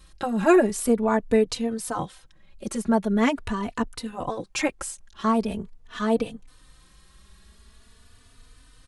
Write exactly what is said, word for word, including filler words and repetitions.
"Oh ho," said Whitebird to himself. "It is Mother Magpie up to her old tricks, hiding, hiding."